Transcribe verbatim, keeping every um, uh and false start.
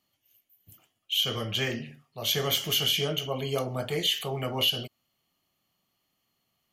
Segons ell, les seves possessions valia el mateix que una bossa mitjana.